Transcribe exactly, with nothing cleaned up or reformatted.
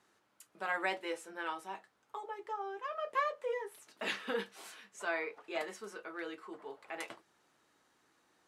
but I read this and then I was like, oh my god, I'm a pantheist. So yeah, this was a really cool book, and it